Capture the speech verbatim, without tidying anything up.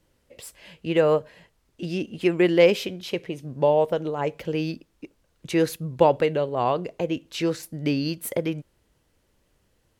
You know, y- your relationship is more than likely just bobbing along, and it just needs an